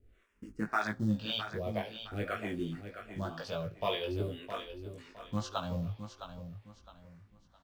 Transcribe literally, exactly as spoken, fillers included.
Ja pääsee kuitenkin aika, aika hyvin, vaikka siellä on paljon lunta. Koska ne on, koska ne on, koska ne on.